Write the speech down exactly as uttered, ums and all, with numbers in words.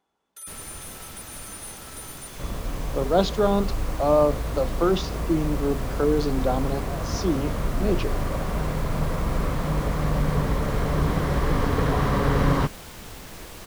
The restaurant of the first theme group occurs in dominant C major.